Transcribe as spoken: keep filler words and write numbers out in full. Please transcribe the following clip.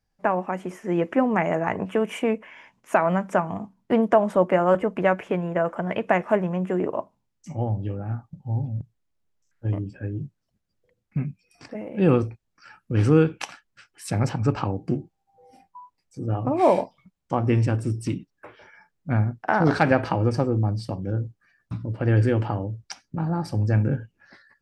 到的话，其实也不用买了啦，你就去找那种运动手表了，就比较便宜的，可能一百块里面就有哦。哦，有啦，哦，可以可以，嗯，因为对，我我也是想要尝试跑步，知道哦，锻炼一下自己，啊，就是看啊，人家跑的算是蛮爽的，我朋友也是有跑马拉松这样的，